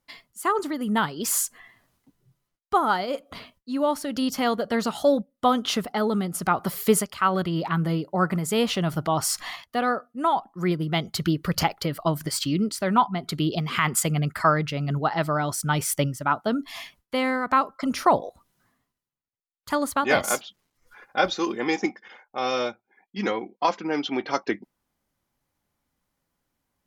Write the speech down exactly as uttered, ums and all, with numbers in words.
Sounds really nice, but you also detail that there's a whole bunch of elements about the physicality and the organization of the bus that are not really meant to be protective of the students. They're not meant to be enhancing and encouraging and whatever else nice things about them. They're about control. Tell us about yeah, this. Ab- absolutely. I mean, I think, uh, you know, oftentimes when we talk to